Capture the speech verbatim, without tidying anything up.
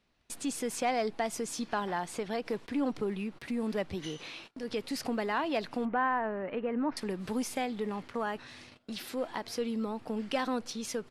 La justice sociale, elle passe aussi par là. C'est vrai que plus on pollue, plus on doit payer. Donc il y a tout ce combat-là. Il y a le combat euh, également sur le Bruxelles de l'emploi. Il faut absolument qu'on garantisse aux